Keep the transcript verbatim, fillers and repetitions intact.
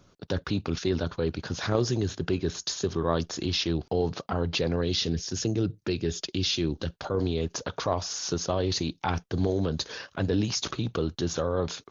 that people feel that way, because housing is the biggest civil rights issue of our generation. It's the single biggest issue that permeates across society at the moment, and the least people deserve